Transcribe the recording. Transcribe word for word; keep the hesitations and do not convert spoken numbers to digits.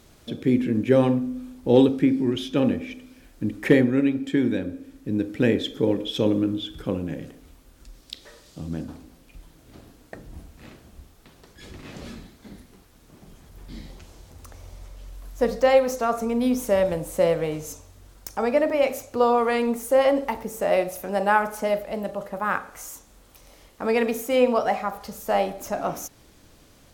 to Peter and John, all the people were astonished and came running to them in the place called Solomon's Colonnade. Amen. So today we're starting a new sermon series, and we're going to be exploring certain episodes from the narrative in the book of Acts, and we're going to be seeing what they have to say to us.